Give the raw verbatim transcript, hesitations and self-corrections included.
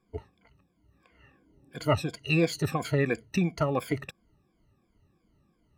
Het was het eerste van vele tientallen victories